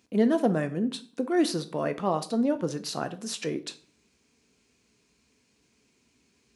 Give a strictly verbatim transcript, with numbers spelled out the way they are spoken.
In another moment, the grocer's boy passed on the opposite side of the street.